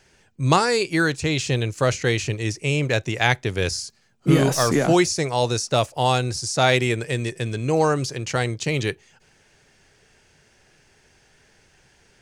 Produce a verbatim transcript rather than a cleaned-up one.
My irritation and frustration is aimed at the activists who yes, are yeah. foisting all this stuff on society and, and, the, and the norms and trying to change it.